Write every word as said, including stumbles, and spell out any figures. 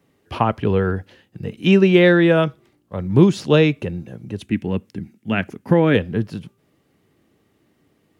popular in the Ely area, on Moose Lake, and gets people up to Lac La Croix, and it's